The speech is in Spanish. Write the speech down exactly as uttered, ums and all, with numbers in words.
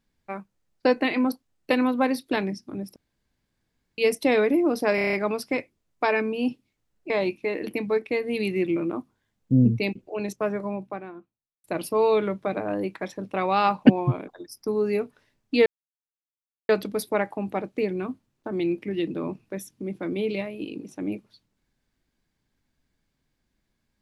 O sea, tenemos, tenemos varios planes, honestamente. Y es chévere, o sea, digamos que para mí que hay que, el tiempo hay que dividirlo, ¿no? Un Mm, tiempo, un espacio como para estar solo, para dedicarse al trabajo, al estudio, y el otro pues para compartir, ¿no? También incluyendo pues mi familia y mis amigos.